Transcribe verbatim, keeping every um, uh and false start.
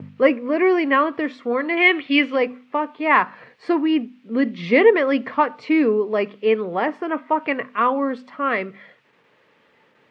Like, literally, now that they're sworn to him, he's like, fuck yeah. So we legitimately cut to, like, in less than a fucking hour's time,